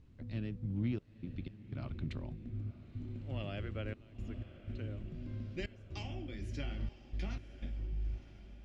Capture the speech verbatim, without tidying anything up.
and it really began to get out of control. Well, everybody likes the cocktail. There's always time.